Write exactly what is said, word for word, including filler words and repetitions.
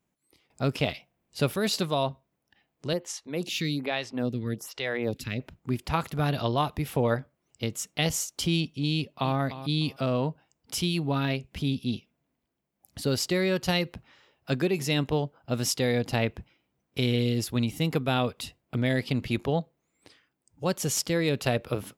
Okay, so first of all, let's make sure you guys know the word stereotype. We've talked about it a lot before. It's S T E R E O T Y P E. So a stereotype, a good example of a stereotype is when you think about American people, what's a stereotype of